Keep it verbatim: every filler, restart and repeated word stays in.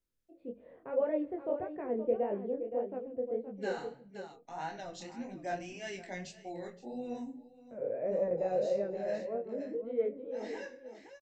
Agora isso é só pra carne, porque galinha não pode acontecer isso de jeito Não. nenhum. Ah, não, de jeito nenhum. Galinha e carne de porco. É, é, ga- é, galinha é boazinha de jeitinho.